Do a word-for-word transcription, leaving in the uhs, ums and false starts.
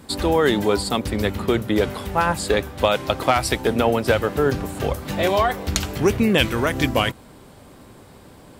Story was something that could be a classic, but a classic that no one's ever heard before. Hey, Mark. Written and directed by